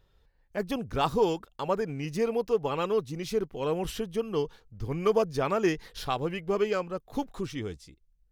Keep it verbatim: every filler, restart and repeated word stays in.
একজন গ্রাহক আমাদের নিজের মতো বানানো জিনিসের পরামর্শের জন্য ধন্যবাদ জানালে স্বাভাবিকভাবেই আমরা খুব খুশি হয়েছি।